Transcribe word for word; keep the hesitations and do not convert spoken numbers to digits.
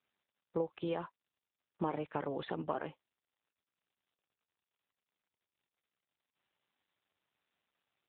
Lukija Marika Rosenborg.